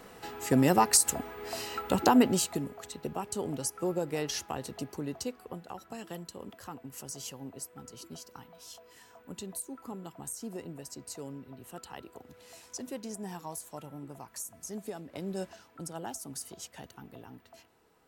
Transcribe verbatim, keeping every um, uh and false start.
für mehr Wachstum. Doch damit nicht genug. Die Debatte um das Bürgergeld spaltet die Politik und auch bei Rente und Krankenversicherung ist man sich nicht einig. Und hinzu kommen noch massive Investitionen in die Verteidigung. Sind wir diesen Herausforderungen gewachsen? Sind wir am Ende unserer Leistungsfähigkeit angelangt?